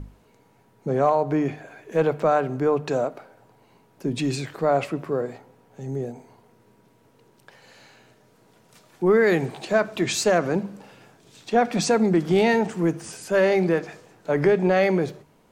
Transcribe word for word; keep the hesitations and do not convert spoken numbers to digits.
May all be edified and built up. Through Jesus Christ we pray. Amen. We're in chapter seven. Chapter seven begins with saying that a good name is